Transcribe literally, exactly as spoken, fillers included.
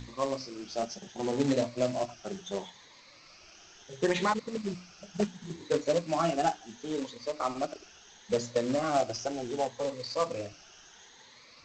نخلص المسلسل، طالبين من الافلام اكتر بصراحه. انت مش معنى كل مسلسلات معينه، لا في مسلسلات عامه بستناها، بستنى نجيب ابطال بالصبر يعني.